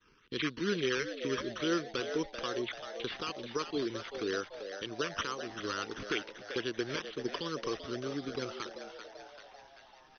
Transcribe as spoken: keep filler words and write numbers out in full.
As he drew near, he was observed by both parties to stop abruptly in his career and wrench out of the ground a stake that had been met to the corner post of the newly begun hut.